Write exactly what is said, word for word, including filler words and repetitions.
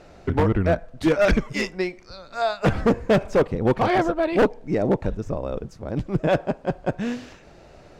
Uh, uh, it's okay. We'll cut Bye, this everybody. We'll, yeah, we'll cut this all out. It's fine.